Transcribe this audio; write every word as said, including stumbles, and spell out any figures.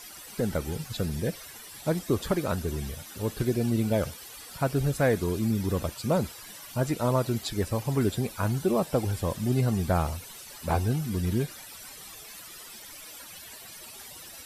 된다고 하셨는데 아직도 처리가 안 되고 있네요. 어떻게 된 일인가요? 카드 회사에도 이미 물어봤지만 아직 아마존 측에서 환불 요청이 안 들어왔다고 해서 문의합니다. 라는 문의를